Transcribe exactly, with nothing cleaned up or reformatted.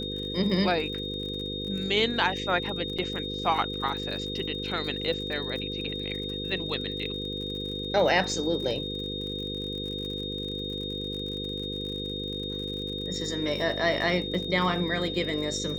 Mm-hmm. Like, men, I feel like, have a different thought process to determine if they're ready to get married than women do. Oh, absolutely. This is amazing. I, I, now I'm really giving this some